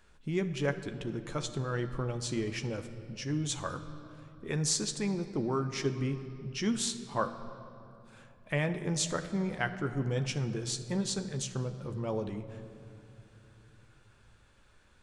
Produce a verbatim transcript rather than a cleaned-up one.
He objected to the customary pronunciation of Jew's harp, insisting that the word should be juice harp, and instructing the actor who mentioned this innocent instrument of melody